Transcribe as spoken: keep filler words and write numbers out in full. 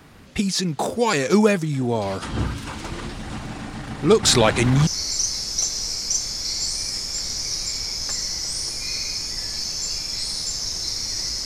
Peace and quiet, whoever you are. Looks like a new...